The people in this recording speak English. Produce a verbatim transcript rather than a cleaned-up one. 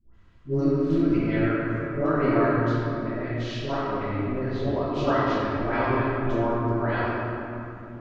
Look through the air, burn yards, and struck with a visual obstruction around it or the ground.